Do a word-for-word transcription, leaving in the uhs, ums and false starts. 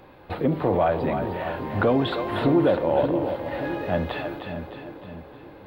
improvising goes through that all and, and